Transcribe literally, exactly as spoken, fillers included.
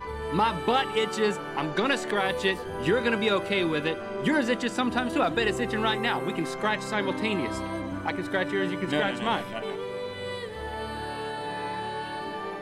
My butt itches, I'm gonna scratch it, you're gonna be okay with it. Yours itches sometimes too, I bet it's itching right now. We can scratch simultaneously. I can scratch yours, you can no, scratch no, no, mine. No, no, no.